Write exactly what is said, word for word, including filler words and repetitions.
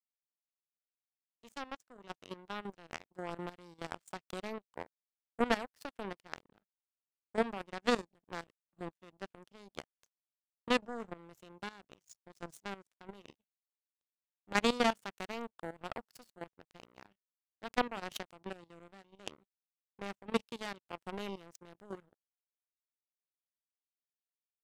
I samma skola för invandrare går Maria Sakirenko. Hon är också från Ukraina. Hon var gravid när hon flydde från kriget. Nu bor hon med sin bebis hos en svensk familj. Maria Sakirenko har också svårt med pengar. Jag kan bara köpa blöjor och välling. Men jag får mycket hjälp av familjen som jag bor hos.